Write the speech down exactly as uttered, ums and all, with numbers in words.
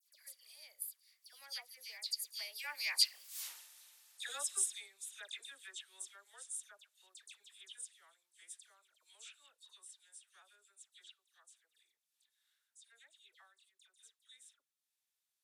person is, the more likely they are to display your reaction. It also seems that individuals are more susceptible to contagious yawning based on emotional closeness rather than spatial proximity. Wernicke argued that this presupposes